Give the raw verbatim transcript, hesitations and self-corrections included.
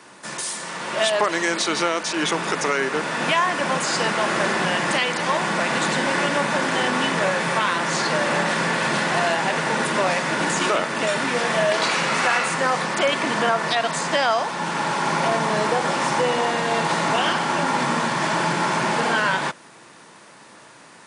Spanning en sensatie is opgetreden. Ja, er was uh, nog een uh, tijd over, dus toen hebben we nog een uh, nieuwe vaas uh, uh, heb ik ontworpen. Die zie ja. ik uh, hier uh, staat snel getekend, wel erg snel. En uh, dat is de